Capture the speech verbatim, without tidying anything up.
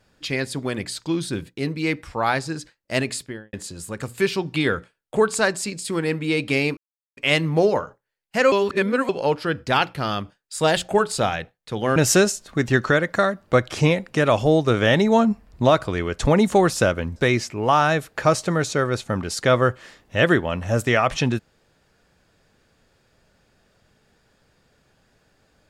Chance to win exclusive N B A prizes and experiences like official gear, courtside seats to an N B A game, and more. Head over to mineral ultra dot com slash courtside to learn. Assist with your credit card, but can't get a hold of anyone? Luckily, with twenty-four seven based live customer service from Discover, everyone has the option to